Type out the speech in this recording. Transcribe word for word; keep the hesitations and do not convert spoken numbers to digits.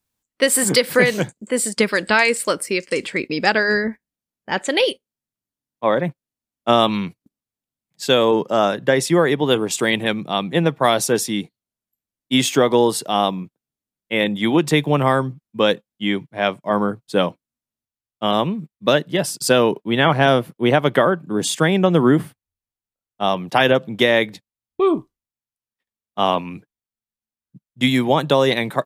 This is different. This is different dice. Let's see if they treat me better. That's an eight. Alrighty. Um, so, uh, Dice, you are able to restrain him. Um, in the process, he he struggles. Um, and you would take one harm, but you have armor. So, um, but yes. So we now have we have a guard restrained on the roof, um, tied up and gagged. Woo. Um, do you want Dahlia and Car-